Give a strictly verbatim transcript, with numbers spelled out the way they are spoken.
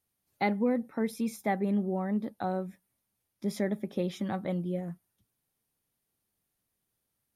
Edward Percy Stebbing warned of desertification of India.